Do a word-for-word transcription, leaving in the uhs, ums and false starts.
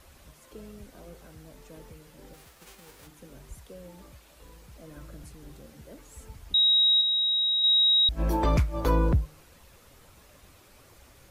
skin. I'm not dragging it, pushing it into my skin, and I'll continue doing this.